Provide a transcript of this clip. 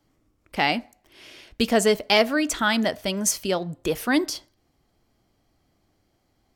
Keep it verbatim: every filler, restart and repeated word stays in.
okay? Because if every time that things feel different,